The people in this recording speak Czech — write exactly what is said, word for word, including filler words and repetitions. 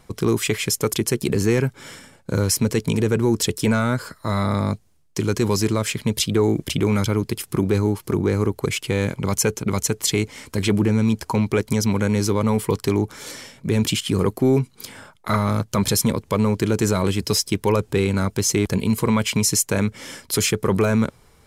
flotilu všech třicet šest Desir. Jsme teď někde ve dvou třetinách a tyhle ty vozidla všechny přijdou, přijdou na řadu teď v průběhu, v průběhu roku ještě dvacet dvacet tři, takže budeme mít kompletně zmodernizovanou flotilu během příštího roku. A tam přesně odpadnou tyhle ty záležitosti, polepy, nápisy, ten informační systém, což je problém